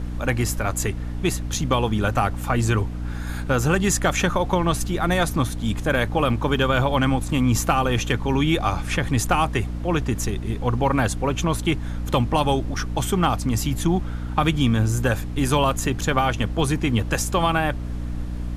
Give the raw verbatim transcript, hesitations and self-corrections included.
registraci, viz příbalový leták Pfizeru. Z hlediska všech okolností a nejasností, které kolem covidového onemocnění stále ještě kolují a všechny státy, politici i odborné společnosti v tom plavou už osmnáct měsíců a vidím zde v izolaci převážně pozitivně testované,